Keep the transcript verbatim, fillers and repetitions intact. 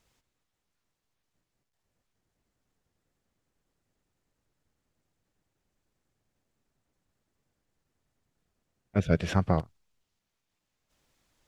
Ah, ça a été sympa.